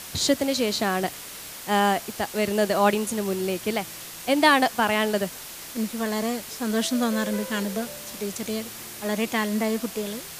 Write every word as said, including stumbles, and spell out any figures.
വർഷത്തിന് ശേഷമാണ് വരുന്നത് ഓഡിയൻസിന് മുന്നിലേക്ക് അല്ലേ? എന്താണ് പറയാനുള്ളത്? എനിക്ക് വളരെ സന്തോഷം തോന്നാറുണ്ട് കാണുമ്പോൾ. ചെറിയ ചെറിയ വളരെ ടാലൻ്റായ കുട്ടികൾ